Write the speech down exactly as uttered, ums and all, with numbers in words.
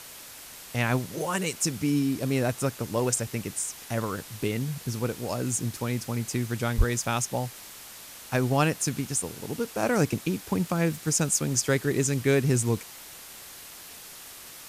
And I want it to be, I mean, that's like the lowest I think it's ever been, is what it was in twenty twenty-two for Jon Gray's fastball. I want it to be just a little bit better. Like an eight point five percent swing strike rate isn't good. His look